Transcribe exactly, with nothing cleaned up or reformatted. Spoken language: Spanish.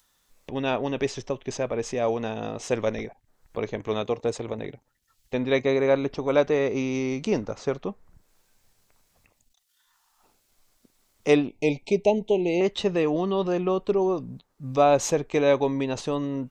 Una, una pieza stout que sea parecida a una selva negra, por ejemplo, una torta de selva negra. Tendría que agregarle chocolate y guinda, ¿cierto? El, el qué tanto le eche de uno o del otro va a hacer que la combinación